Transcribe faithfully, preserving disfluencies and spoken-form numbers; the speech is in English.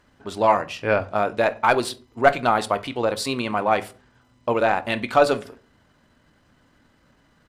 was large. Yeah. Uh, that I was recognized by people that have seen me in my life over that. And because of